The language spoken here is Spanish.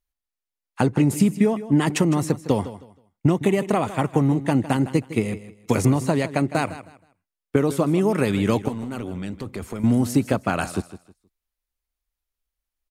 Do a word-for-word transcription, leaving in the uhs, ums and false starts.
Al principio, Nacho no aceptó. No quería trabajar con un cantante que, pues, no sabía cantar. Pero su amigo reviró con un argumento que fue música para su...